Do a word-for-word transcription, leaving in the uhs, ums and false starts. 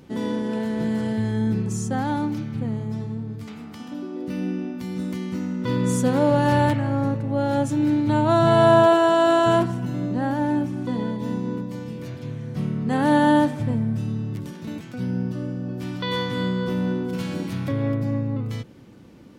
Something. So I know it was enough. Nothing. Nothing.